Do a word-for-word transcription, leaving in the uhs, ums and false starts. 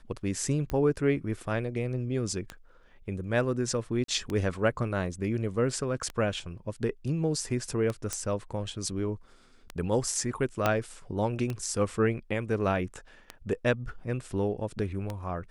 What we see in poetry, we find again in music, in the melodies of which we have recognized the universal expression of the inmost history of the self-conscious will, the most secret life, longing, suffering, and delight, the ebb and flow of the human heart.